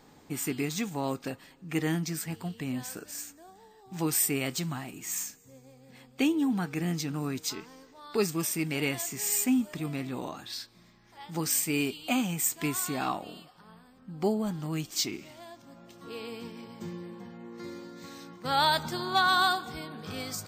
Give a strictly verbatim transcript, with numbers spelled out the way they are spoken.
receber de volta grandes recompensas. Você é demais. Tenha uma grande noite, pois você merece sempre o melhor. Você é especial. Boa noite. But to love him is